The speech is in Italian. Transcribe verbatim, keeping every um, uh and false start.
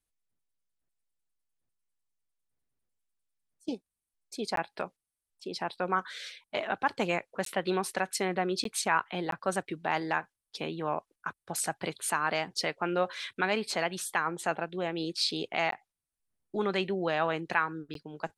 Sì, sì certo. Sì certo, ma, ehm, a parte che questa dimostrazione d'amicizia è la cosa più bella che io a possa apprezzare, cioè quando magari c'è la distanza tra due amici e uno dei due o entrambi comunque